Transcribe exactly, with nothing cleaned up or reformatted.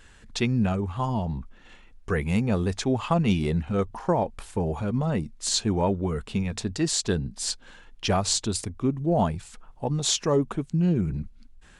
ting no harm, bringing a little honey in her crop for her mates who are working at a distance, just as the good wife on the stroke of noon.